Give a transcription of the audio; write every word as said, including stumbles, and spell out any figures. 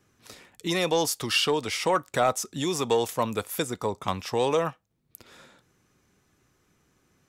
enables to show the shortcuts usable from the physical controller,